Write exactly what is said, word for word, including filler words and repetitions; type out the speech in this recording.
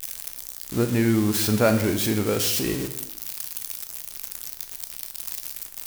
the new St Andrews University